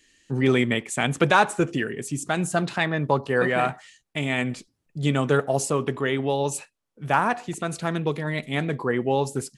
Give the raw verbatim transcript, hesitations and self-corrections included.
really make sense. But that's the theory, is he spends some time in Bulgaria okay. and, you know, they're also the Grey Wolves that he spends time in Bulgaria and the Grey Wolves, this